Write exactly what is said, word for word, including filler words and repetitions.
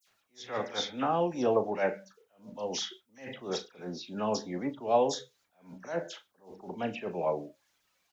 És artesanal i elaborat amb els mètodes tradicionals i habituals emprats per al formatge blau.